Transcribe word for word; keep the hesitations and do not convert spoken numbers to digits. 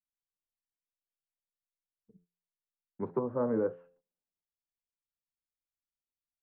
مصطفى فهمي بس.